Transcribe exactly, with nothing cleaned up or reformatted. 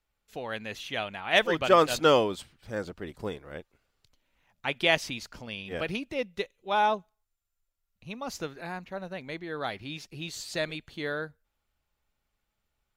for in this show now. Everybody. Well, Jon Snow's hands are pretty clean, right? I guess he's clean, yeah. but he did well. He must have. I'm trying to think. Maybe you're right. He's he's semi pure.